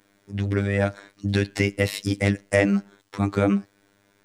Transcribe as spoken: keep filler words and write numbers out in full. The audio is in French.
W A deux T F I L M point com.